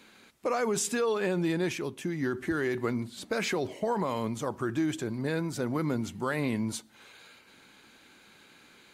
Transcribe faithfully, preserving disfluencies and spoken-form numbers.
But I was still in the initial two-year period when special hormones are produced in men's and women's brains